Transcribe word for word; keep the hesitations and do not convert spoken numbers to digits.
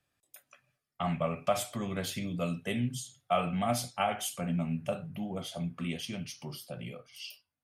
Amb el pas progressiu del temps, el mas ha experimentat dues ampliacions posteriors.